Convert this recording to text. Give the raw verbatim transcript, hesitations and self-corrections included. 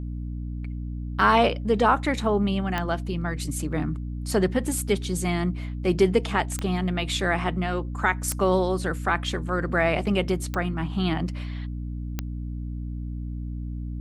I, the doctor told me when I left the emergency room, so they put the stitches in, they did the CAT scan to make sure I had no cracked skulls or fractured vertebrae. I think I did sprain my hand.